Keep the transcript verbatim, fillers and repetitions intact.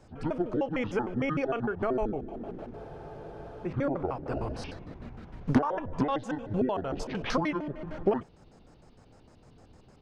difficulties that we undergo. Hear about those. God doesn't want us to treat them like